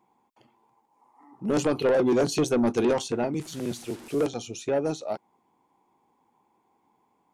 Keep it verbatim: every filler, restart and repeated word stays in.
No es van trobar evidències de materials ceràmics ni estructures associades a aquest.